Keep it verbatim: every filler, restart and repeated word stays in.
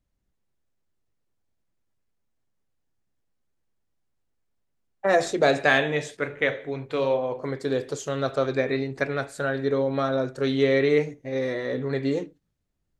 Eh sì, beh, il tennis perché appunto, come ti ho detto, sono andato a vedere gli internazionali di Roma l'altro ieri, e lunedì.